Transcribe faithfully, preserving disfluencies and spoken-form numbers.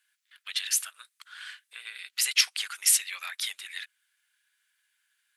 Macaristan'ın. Eee, bize çok yakın hissediyorlar kendilerini.